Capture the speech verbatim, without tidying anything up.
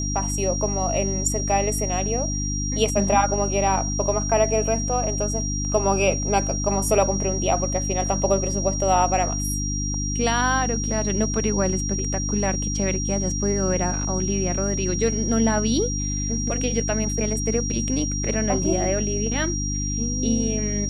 vacío, como en cerca del escenario, y esa entrada como que era un poco más cara que el resto, entonces como que me, como solo compré un día, porque al final tampoco el presupuesto daba para más. Claro, claro, no, pero igual espectacular, qué chévere que hayas podido ver a, a Olivia Rodrigo. Yo no la vi, uh-huh. porque yo también fui al Estéreo Picnic, pero no okay. el día de Olivia. Uh-huh. Y